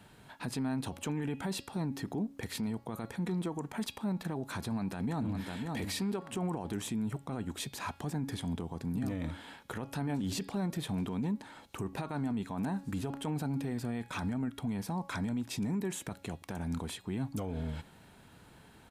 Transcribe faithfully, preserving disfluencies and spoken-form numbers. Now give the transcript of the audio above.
하지만 접종률이 팔십 퍼센트고 백신의 효과가 평균적으로 팔십 퍼센트라고 가정한다면, 가정한다면 백신 접종으로 얻을 수 있는 효과가 육십사 퍼센트 정도거든요. 네. 그렇다면 이십 퍼센트 정도는 돌파 감염이거나 미접종 상태에서의 감염을 통해서 감염이 진행될 수밖에 없다라는 것이고요. 오.